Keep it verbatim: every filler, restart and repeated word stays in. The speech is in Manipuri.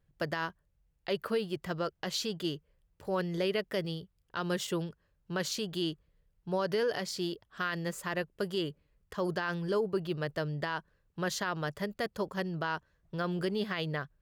ꯄꯗ ꯑꯩꯈꯣꯏꯒꯤ ꯊꯕꯛ ꯑꯁꯤꯒꯤ ꯐꯣꯟ ꯂꯩꯔꯛꯀꯅꯤ ꯑꯃꯁꯨꯡ ꯃꯁꯤꯒꯤ ꯃꯣꯗꯦꯜ ꯑꯁꯤ ꯍꯥꯟꯅ ꯁꯥꯔꯛꯄꯒꯤ ꯊꯧꯗꯥꯡ ꯂꯧꯕꯒꯤ ꯃꯇꯝꯗ ꯃꯁꯥ ꯃꯊꯟꯇ ꯊꯣꯛꯍꯟꯕ ꯉꯝꯒꯅꯤ ꯍꯥꯏꯅ